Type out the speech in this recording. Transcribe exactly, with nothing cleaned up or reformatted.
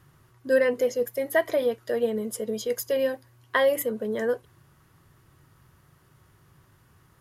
Durante su extensa trayectoria en el servicio exterior ha desempeñado